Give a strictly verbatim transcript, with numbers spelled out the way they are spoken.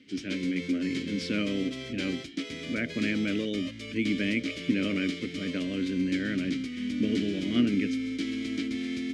is how you make money. And so, you know, back when I had my little piggy bank, you know, and I put my dollars in there and I'd mow the lawn and get